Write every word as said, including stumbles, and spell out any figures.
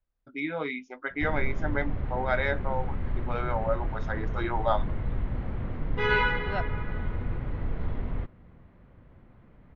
divertido y siempre que ellos me dicen, ven, vamos a jugar esto, cualquier tipo de videojuego, pues ahí estoy yo jugando. Sí, sin duda.